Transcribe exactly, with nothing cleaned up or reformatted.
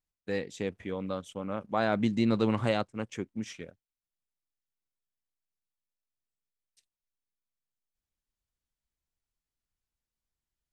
de şey yapıyor ondan sonra. Bayağı bildiğin adamın hayatına çökmüş ya.